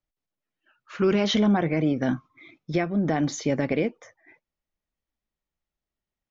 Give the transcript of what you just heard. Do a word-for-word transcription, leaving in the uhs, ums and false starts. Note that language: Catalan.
Floreix la margarida, hi ha abundància d'agret.